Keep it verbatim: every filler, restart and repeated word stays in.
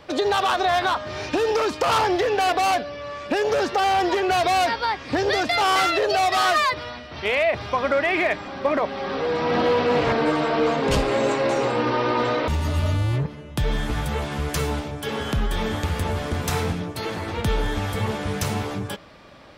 जिंदाबाद रहेगा। हिंदुस्तान जिंदाबाद, हिंदुस्तान जिंदाबाद, हिंदुस्तान जिंदाबाद। ए पकड़ो रे, ये पकड़ो।